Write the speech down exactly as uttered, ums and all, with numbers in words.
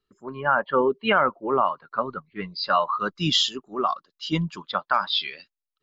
弗尼亚州第二古老的高等院校和第十古老的天主教大学。